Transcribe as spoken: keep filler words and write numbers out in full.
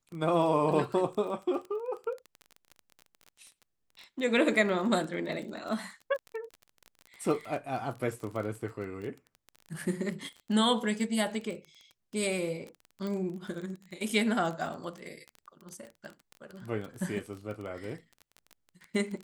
No. Yo creo que no vamos a terminar en nada. So, a, a, apesto para este juego, ¿eh? No, pero es que fíjate que, que es que nos acabamos de conocer, ¿verdad? Bueno, sí, eso es verdad, ¿eh?